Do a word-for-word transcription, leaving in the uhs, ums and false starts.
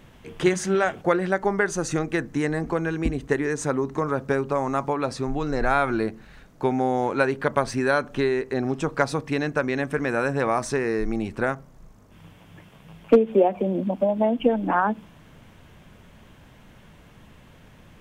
¿Qué es la, ¿Cuál es la conversación que tienen con el Ministerio de Salud con respecto a una población vulnerable como la discapacidad, que en muchos casos tienen también enfermedades de base, ministra? Sí, sí, así mismo como mencionás,